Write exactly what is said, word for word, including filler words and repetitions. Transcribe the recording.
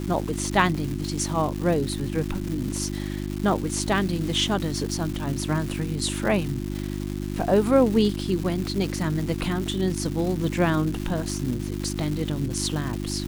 notwithstanding that his heart rose with repugnance, notwithstanding the shudders that sometimes ran through his frame. For over a week he went and examined the countenance of all the drowned persons extended on the slabs.